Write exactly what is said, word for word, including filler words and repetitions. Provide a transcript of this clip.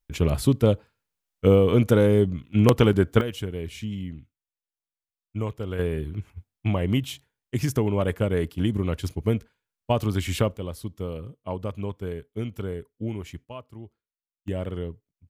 zece la sută. Între notele de trecere și notele mai mici există un oarecare echilibru în acest moment. patruzeci și șapte la sută au dat note între unu și patru, iar